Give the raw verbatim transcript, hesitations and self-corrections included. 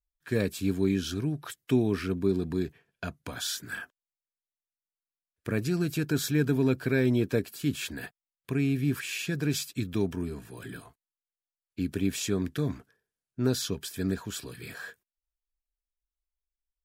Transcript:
выпускать его из рук тоже было бы опасно. Проделать это следовало крайне тактично, проявив щедрость и добрую волю. И при всем том на собственных условиях.